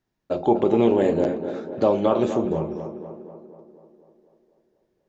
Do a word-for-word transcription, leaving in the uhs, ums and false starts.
La Copa de Noruega del Nord de futbol.